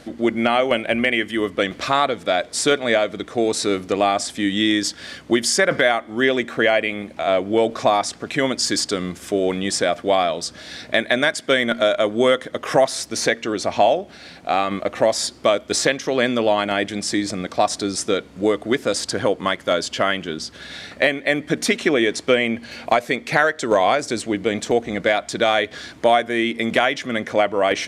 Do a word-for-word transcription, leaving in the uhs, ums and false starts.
would know, and, and many of you have been part of that, certainly over the course of the last few years, we've set about really creating a world-class procurement system for New South Wales. And, and that's been a, a work across the sector as a whole, um, across both the central and the line agencies and the clusters that work with us to help make those changes. And, and particularly it's been, I think, characterised, as we've been talking about today, by the engagement and collaboration